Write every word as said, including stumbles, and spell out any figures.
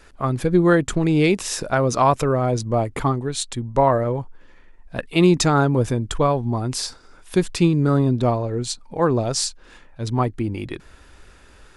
On February twenty-eighth, I was authorized by Congress to borrow, at any time within twelve months, fifteen million dollars or less, as might be needed.